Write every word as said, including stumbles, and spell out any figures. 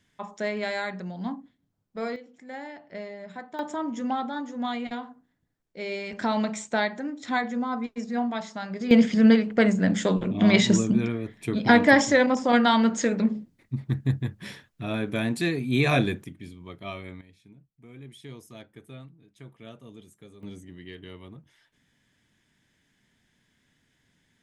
Haftaya yayardım onu. Böylelikle e, hatta tam cumadan cumaya e, kalmak isterdim. Her cuma vizyon başlangıcı yeni filmleri ilk ben izlemiş olurdum, Aa, olabilir, yaşasın. evet, çok mantıklı. Arkadaşlarıma sonra anlatırdım. Ay, bence iyi hallettik biz bu bak A V M işini. Böyle bir şey olsa hakikaten çok rahat alırız, kazanırız gibi geliyor bana.